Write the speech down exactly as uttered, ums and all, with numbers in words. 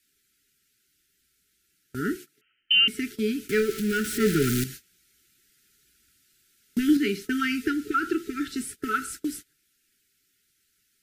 Hã? Esse aqui é o macedônio. Bom, gente, então aí estão quatro cortes clássicos